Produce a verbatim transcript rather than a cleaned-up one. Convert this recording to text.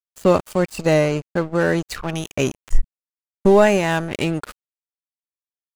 thought for today, February twenty-eighth. Who I am in